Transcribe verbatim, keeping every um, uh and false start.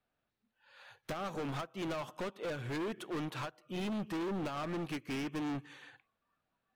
Darum hat ihn auch Gott erhöht und hat ihm den Namen gegeben,